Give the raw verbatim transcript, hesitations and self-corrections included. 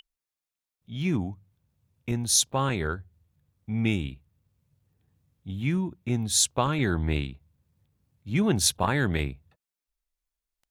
You inspire me. You inspire me. You inspire me.